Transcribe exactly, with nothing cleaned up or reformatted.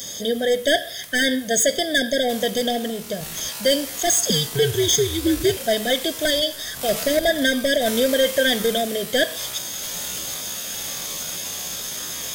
numerator and the second number on the denominator. Then first equivalent ratio you will get by multiplying a common number on numerator and denominator.